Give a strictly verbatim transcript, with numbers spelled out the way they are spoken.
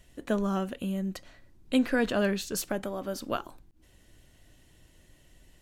the love and encourage others to spread the love as well.